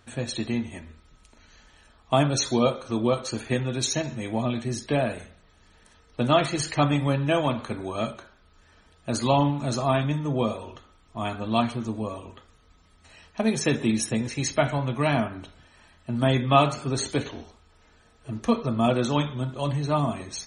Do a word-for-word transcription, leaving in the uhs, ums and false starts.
manifested in him. I must work the works of him that has sent me while it is day. The night is coming when no one can work. As long as I am in the world, I am the light of the world." Having said these things, he spat on the ground and made mud for the spittle, and put the mud as ointment on his eyes,